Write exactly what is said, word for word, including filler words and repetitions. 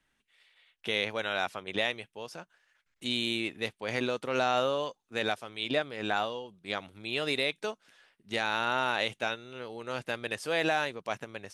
que es, bueno, la familia de mi esposa. Y después el otro lado de la familia, el lado, digamos, mío directo, ya están, uno está en Venezuela, mi papá está en Venezuela.